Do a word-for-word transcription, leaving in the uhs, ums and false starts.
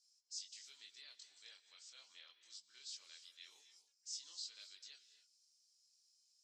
Si tu veux m'aider à trouver un coiffeur, mets un pouce bleu sur la vidéo, sinon cela veut dire